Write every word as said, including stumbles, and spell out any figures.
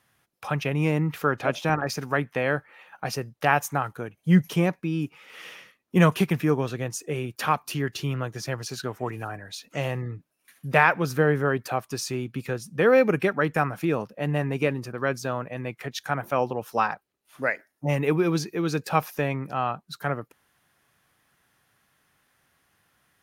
punch any in for a touchdown. I said right there, I said, that's not good. You can't be, you know, kicking field goals against a top tier team like the San Francisco forty-niners. And that was very, very tough to see because they're able to get right down the field and then they get into the red zone and they just kind of fell a little flat. Right. And it, it was, it was a tough thing. Uh, it was kind of a